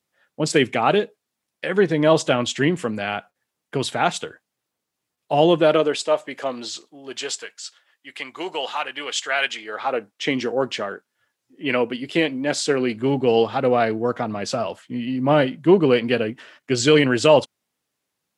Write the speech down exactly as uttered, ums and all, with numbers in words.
Once they've got it, everything else downstream from that goes faster. All of that other stuff becomes logistics. You can Google how to do a strategy or how to change your org chart, you know, but you can't necessarily Google, how do I work on myself? You might Google it and get a gazillion results.